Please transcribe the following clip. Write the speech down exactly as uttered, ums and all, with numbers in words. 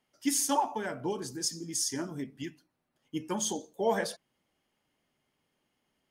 que são apoiadores desse miliciano, repito. Então, sou corresponsável